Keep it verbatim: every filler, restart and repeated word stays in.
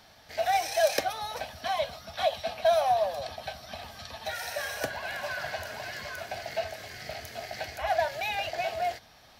I'm so cool, I'm ice cold. Have a Merry Christmas.